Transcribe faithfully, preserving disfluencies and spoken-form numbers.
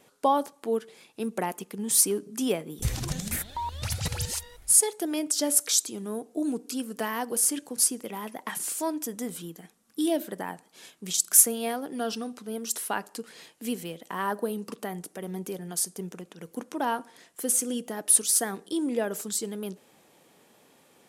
pode pôr em prática no seu dia-a-dia. Certamente já se questionou o motivo da água ser considerada a fonte de vida. E é verdade, visto que sem ela nós não podemos de facto viver. A água é importante para manter a nossa temperatura corporal, facilita a absorção e melhora o funcionamento